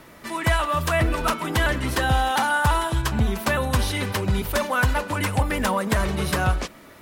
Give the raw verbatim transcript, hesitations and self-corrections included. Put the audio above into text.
Kuli abakwenu bakunyandisha nife ushiku nife mwana kuli umi na wanyandisha